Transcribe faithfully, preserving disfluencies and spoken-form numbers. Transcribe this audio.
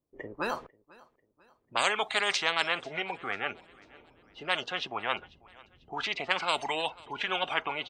되고요. 마을 목회를 지향하는 독립문교회는 지난 이천십오 년 도시 재생사업으로 도시농업 활동이